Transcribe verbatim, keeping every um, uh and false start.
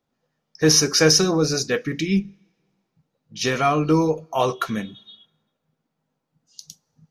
His successor was his deputy, Geraldo Alckmin.